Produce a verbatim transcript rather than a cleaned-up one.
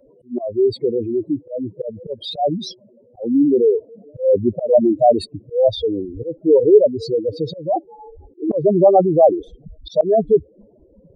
uma vez que o regimento interno pede propiciar isso, ao número eh, de parlamentares que possam recorrer à decisão da C C J, e nós vamos analisar isso. Somente